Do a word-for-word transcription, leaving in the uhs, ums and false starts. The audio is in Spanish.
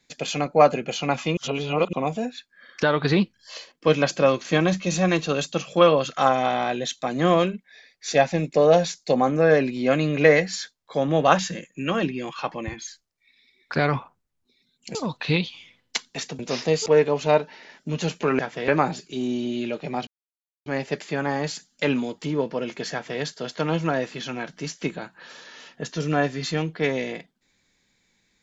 Persona cuatro y Persona cinco, ¿lo conoces? Claro que sí. Pues las traducciones que se han hecho de estos juegos al español se hacen todas tomando el guión inglés como base, no el guión japonés. Claro. Ok. Esto entonces puede causar muchos problemas y lo que más me decepciona es el motivo por el que se hace esto. Esto no es una decisión artística. Esto es una decisión que